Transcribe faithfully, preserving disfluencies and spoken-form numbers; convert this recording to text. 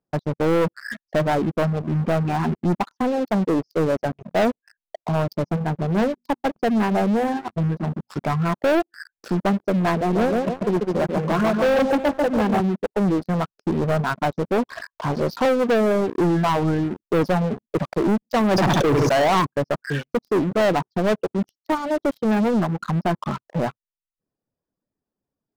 가지고 제가 이번에 민경에 한 이 박 삼 일 정도 있을 예정인데 어, 제 생각에는 첫 번째 날에는 어느 정도 구경하고 두 번째 날에는 그리고 같은 거 하고 세 번째 날에는 조금 늦지막히 일어나가지고 다시 서울에 올라올 예정 이렇게 일정을 잡고 있어요. 그래서 혹시 이거에 맞춰서 조금 추천해 주시면 너무 감사할 것 같아요.